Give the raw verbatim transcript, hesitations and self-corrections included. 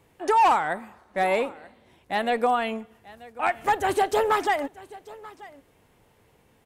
door, right? Door, and they're going, and they're going